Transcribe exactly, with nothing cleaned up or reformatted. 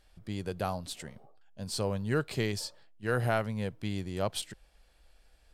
be the downstream. And so in your case, you're having it be the upstream.